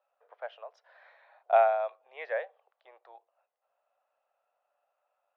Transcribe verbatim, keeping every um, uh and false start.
professionals নিয়ে যায়, কিন্তু